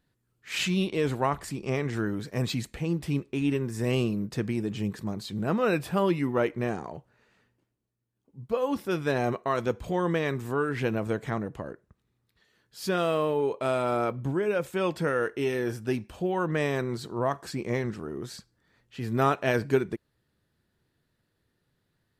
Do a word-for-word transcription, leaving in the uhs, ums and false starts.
she is Roxy Andrews, and she's painting Aiden Zhane to be the Jinx Monsoon. Now, I'm going to tell you right now, both of them are the poor man version of their counterpart. So, uh, Britta Filter is the poor man's Roxy Andrews. She's not as good at the...